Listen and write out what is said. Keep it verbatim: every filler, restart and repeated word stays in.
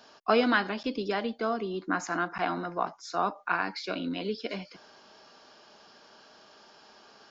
آیا مدرک دیگری دارید، مثلا پیام واتساپ، عکس یا ایمیلی که احتمالاً